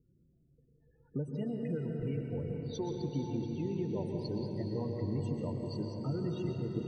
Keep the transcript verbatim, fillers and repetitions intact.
Lieutenant Colonel Pierpoint sought to give his junior officers and non-commissioned officers ownership of the